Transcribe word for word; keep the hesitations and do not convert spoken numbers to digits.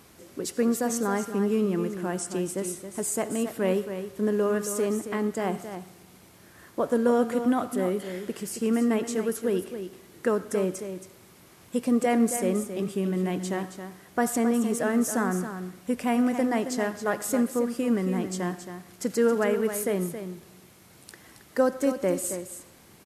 which brings us life in union with Christ Jesus, has set me free from the law of sin and death. What the law could not do, because human nature was weak, God did. He condemned sin in human nature by sending his own Son, who came with a nature like sinful human nature, to do away with sin. God did this